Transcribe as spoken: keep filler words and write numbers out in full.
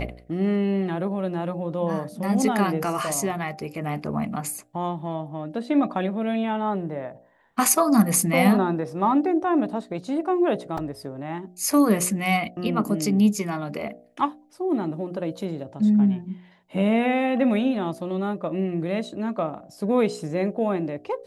うーん、なるほど、なるほど。な、何時そうなんで間かは走らすか。ないといけないと思います。はあ、はあ、はあ。私今カリフォルニアなんで、あ、そうなんですね。そうなんです。マウンテンタイム確かいちじかんぐらい違うんですよね。そうですね。うん今こっちうん。にじなので。あ、そうなんだ。本当だ、いちじだ、う確かに。ん。へえ、でもいいな。そのなんか、うん、グレーシ、なんか、すごい自然公園で、結